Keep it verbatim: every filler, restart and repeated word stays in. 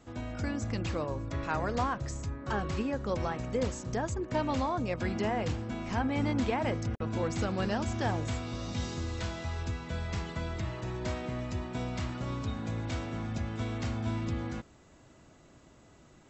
cruise control, power locks. A vehicle like this doesn't come along every day. Come in and get it before someone else does.